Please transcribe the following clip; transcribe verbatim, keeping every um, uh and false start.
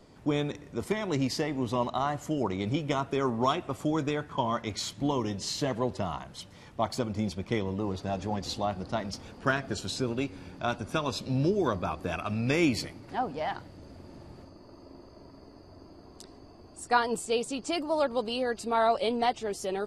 when the family he saved was on I forty, and he got there right before their car exploded several times. Fox seventeen's Michaela Lewis now joins us live from the Titans practice facility uh, to tell us more about that. Amazing. Oh, yeah. Scott and Stacy, Tig Willard will be here tomorrow in Metro Center.